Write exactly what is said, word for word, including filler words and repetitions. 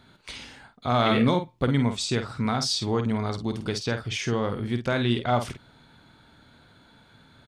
А, но помимо всех нас, сегодня у нас будет в гостях еще Виталий Африков.